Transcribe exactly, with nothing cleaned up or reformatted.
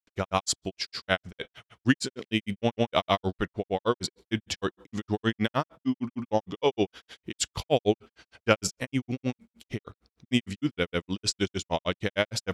gospel track that recently on our repertoire was added to our inventory not too long ago. It's called Does Anyone Care? Many of you that have listened to this podcast have